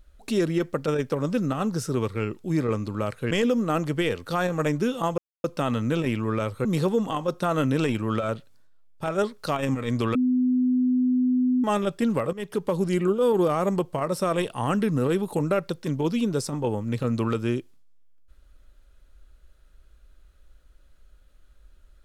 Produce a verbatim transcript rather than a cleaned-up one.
தூக்கி எறியப்பட்டதைத் தொடர்ந்து நான்கு சிறுவர்கள் உயிரிழந்துள்ளார்கள். மேலும் நான்கு பேர் காயமடைந்து ஆபத்தான நிலையில் உள்ளார்கள். மிகவும் ஆபத்தான நிலையில் உள்ளார். பலர் காயமடைந்துள்ளனர். மாநிலத்தின் வடமேற்கு பகுதியில் உள்ள ஒரு ஆரம்ப பாடசாலை ஆண்டு நிறைவு கொண்டாட்டத்தின் போது இந்த சம்பவம் நிகழ்ந்துள்ளது.